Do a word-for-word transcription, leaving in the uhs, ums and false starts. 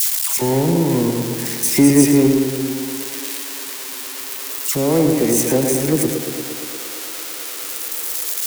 Oh, sí, sí, sí. Oh, interesante.